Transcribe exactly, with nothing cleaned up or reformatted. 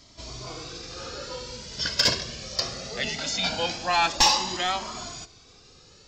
As you can see, both fries are screwed out.